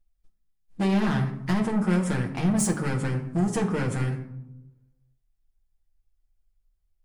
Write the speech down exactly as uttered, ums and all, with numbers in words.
They are Ivan Grover, Amasa Grover, Luther Grover.